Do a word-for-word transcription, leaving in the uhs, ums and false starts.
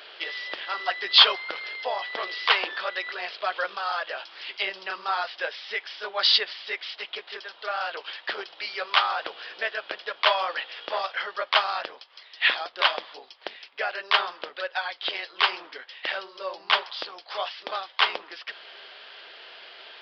Yes, I'm like the Joker, far from sane, caught a glance by Ramada in a Mazda six, so I shift six, stick it to the throttle. Could be a model, met up at the bar and bought her a bottle. How thoughtful, got a number, but I can't linger. Hello, Mozo, cross my fingers.